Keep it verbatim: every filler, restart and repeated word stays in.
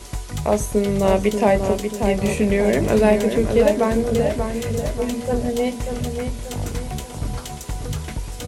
aslında bir title bir diye düşünüyorum. Özellikle Türkiye'de ben de o yüzden hani